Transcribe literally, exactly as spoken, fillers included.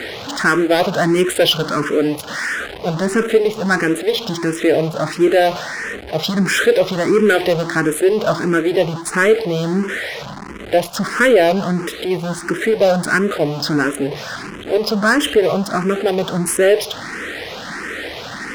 haben, wartet ein nächster Schritt auf uns. Und deshalb finde ich es immer ganz wichtig, dass wir uns auf jeder, auf jedem Schritt, auf jeder Ebene, auf der wir gerade sind, auch immer wieder die Zeit nehmen, das zu feiern und dieses Gefühl bei uns ankommen zu lassen. Und zum Beispiel uns auch nochmal mit uns selbst